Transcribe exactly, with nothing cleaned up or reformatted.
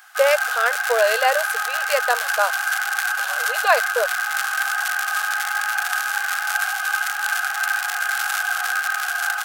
तें खाण पळयल्यारूच वीट येता म्हाका. घालुय तो एकतर.